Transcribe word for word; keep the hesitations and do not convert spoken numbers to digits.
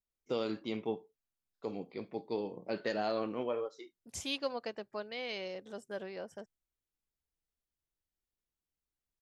todo el tiempo como que un poco alterado, ¿no? O algo así. Sí, como que te pone los nerviosas.